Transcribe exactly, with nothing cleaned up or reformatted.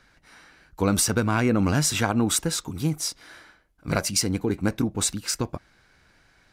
Kolem sebe má jenom les, žádnou stezku, nic. Vrací se několik metrů po svých stopách.